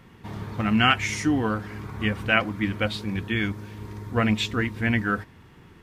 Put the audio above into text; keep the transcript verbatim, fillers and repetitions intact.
but I'm not sure if that would be the best thing to do, running straight vinegar